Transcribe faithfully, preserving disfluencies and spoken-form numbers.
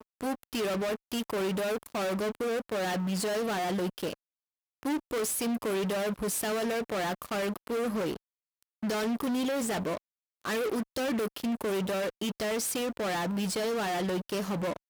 পূব তীৰৱৰ্তী কৰিডৰ খৰ্গপুৰৰ পৰা বিজয়ৱাড়ালৈকে, পূব-পশ্চিম কৰিডৰ ভুছাৱলৰ পৰা খৰ্গপুৰ হৈ দনকুনীলৈ যাব আৰু উত্তৰ-দক্ষিণ কৰিডৰ ইটাৰচীৰ পৰা বিজয়ৱাড়ালৈকে হ'ব।